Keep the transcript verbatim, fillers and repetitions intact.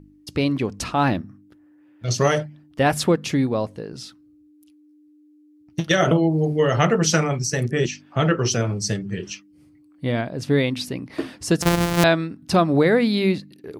spend your time. That's right. That's what true wealth is. Yeah, no, we're one hundred percent on the same page. one hundred percent on the same page. Yeah, it's very interesting. So, um, Tom, where are you?